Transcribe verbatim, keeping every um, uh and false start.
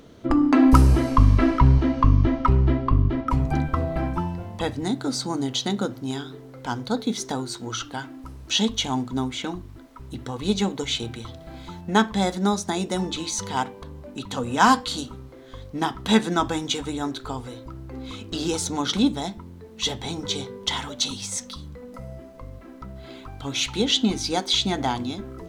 Pewnego słonecznego dnia pan Toti wstał z łóżka, przeciągnął się i powiedział do siebie: na pewno znajdę dziś skarb. I to jaki? Na pewno będzie wyjątkowy. I jest możliwe, że będzie czarodziejski. Pośpiesznie zjadł śniadanie